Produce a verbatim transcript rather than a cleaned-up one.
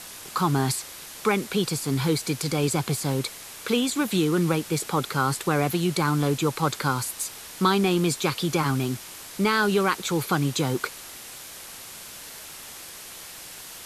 Commerce. Brent Peterson hosted today's episode. Please review and rate this podcast wherever you download your podcasts. My name is Jackie Downing. Now your actual funny joke.